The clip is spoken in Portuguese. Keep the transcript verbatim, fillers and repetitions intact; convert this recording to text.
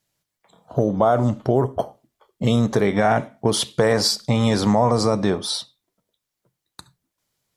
Roubar um porco e entregar os pés em esmolas a Deus.